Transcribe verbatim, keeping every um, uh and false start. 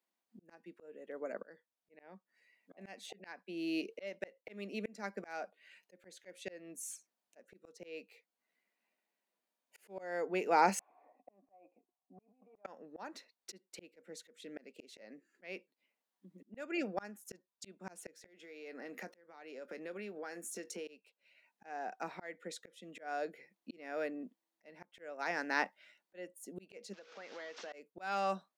not be bloated or whatever, you know, right. And that should not be it. But I mean, even talk about the prescriptions that people take for weight loss. And it's like, maybe they don't want to take a prescription medication, right? Mm-hmm. Nobody wants to do plastic surgery and, and cut their body open. Nobody wants to take uh, a hard prescription drug, you know, and, and have to rely on that. But it's, we get to the point where it's like, well,